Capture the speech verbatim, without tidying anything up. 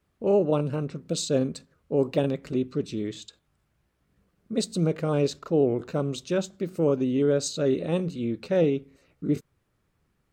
or one hundred percent organically produced. Mister Mackay's call comes just before the U S A and U K